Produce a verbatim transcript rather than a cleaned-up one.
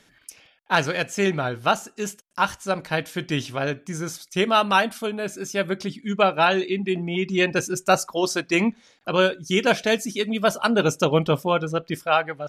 Also erzähl mal, was ist Achtsamkeit für dich? Weil dieses Thema Mindfulness ist ja wirklich überall in den Medien, das ist das große Ding. Aber jeder stellt sich irgendwie was anderes darunter vor. Deshalb die Frage, was